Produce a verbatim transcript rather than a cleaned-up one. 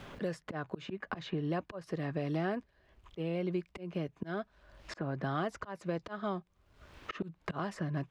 रस्त्या कुशीक आशिल्ल्या पसऱ्या वेल्यान तेल विकतें घेतना सदांच कांचवेतां हांव. शुद्ध आसना